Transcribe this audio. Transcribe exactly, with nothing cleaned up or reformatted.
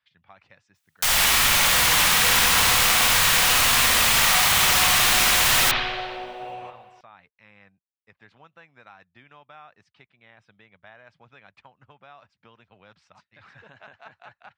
podcast is the greatest. Sight. And if there's one thing that I do know about, it's kicking ass and being a badass. One thing I don't know about is building a website.